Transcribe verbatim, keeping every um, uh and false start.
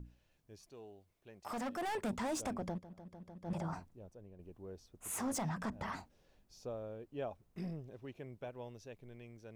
孤独なんて大したことだけど、そうじゃなかった。